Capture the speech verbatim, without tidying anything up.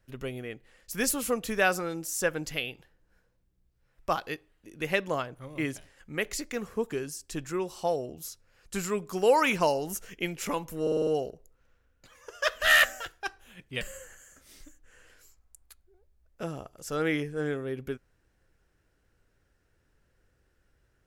to bring it in. So this was from two thousand seventeen. But it, the headline oh, okay. is Mexican hookers to drill holes, to drill glory holes in Trump wall. yeah. Uh, so let me let me read a bit.